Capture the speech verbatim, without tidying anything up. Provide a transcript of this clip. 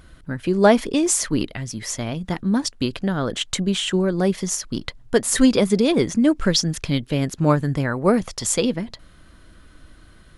Murphy, life is sweet, as you say. That must be acknowledged. To be sure, life is sweet. But sweet as it is, no persons can advance more than they are worth to save it.